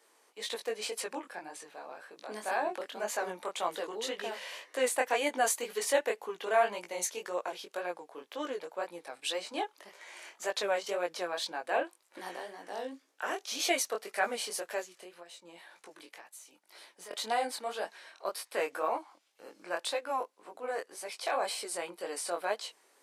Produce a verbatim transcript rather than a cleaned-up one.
Jeszcze wtedy się cebulka nazywała chyba, na tak? Samym początku. Na samym początku, cebulka. Czyli to jest taka jedna z tych wysepek kulturalnych Gdańskiego Archipelagu Kultury, dokładnie tam w Brzeźnie. Tak. Zaczęłaś działać, działasz nadal. Nadal, nadal. A dzisiaj spotykamy się z okazji tej właśnie publikacji. Zaczynając może od tego, dlaczego w ogóle zechciałaś się zainteresować